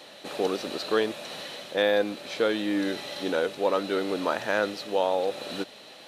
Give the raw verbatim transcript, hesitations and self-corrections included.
corners of the screen and show you, you know, what I'm doing with my hands while the